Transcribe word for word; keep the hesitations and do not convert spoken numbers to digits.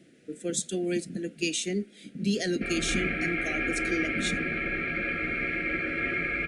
for storage allocation, deallocation, and garbage collection.